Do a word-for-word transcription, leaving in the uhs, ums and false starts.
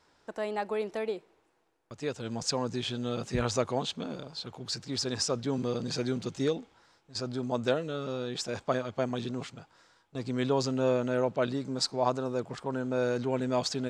këtë inaugurim të ri? Pa tjetër, emocionet ishin të jashtëzakonshme, se Kukësit kishte një stadium, një stadium të tillë, një stadium modern, ishte e pa, pa imagjinueshme. Ne kemi lozën në, në Europa League me skuadrën dhe kur shkonin me luani me Austrinë